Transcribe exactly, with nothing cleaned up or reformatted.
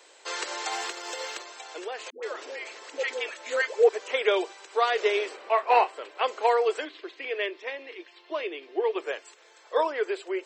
Unless you're a fish, chicken, shrimp, or potato, Fridays are awesome. I'm Carl Azuz for C N N ten explaining world events. Earlier this week,